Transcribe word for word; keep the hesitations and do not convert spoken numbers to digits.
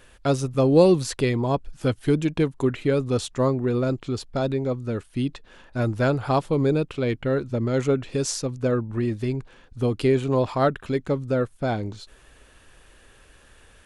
As the wolves came up, the fugitive could hear the strong, relentless padding of their feet, and then half a minute later the measured hiss of their breathing, the occasional hard click of their fangs.